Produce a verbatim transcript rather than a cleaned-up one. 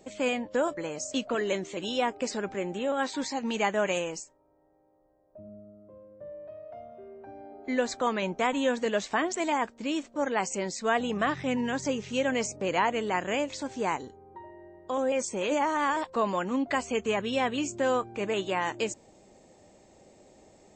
en dobles, y con lencería que sorprendió a sus admiradores. Los comentarios de los fans de la actriz por la sensual imagen no se hicieron esperar en la red social. O sea, como nunca se te había visto, qué bella es.